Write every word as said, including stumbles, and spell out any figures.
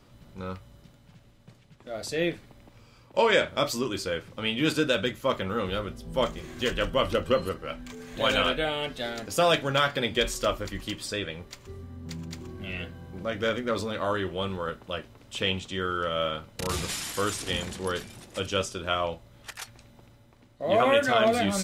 No. Uh, save? Oh yeah, absolutely save. I mean, you just did that big fucking room. Yeah, it's fucking... Why not? It's not like we're not gonna get stuff if you keep saving. Yeah. Like, I think that was only R E one where it, like, changed your, uh... or the first games where it adjusted how... You, how many times you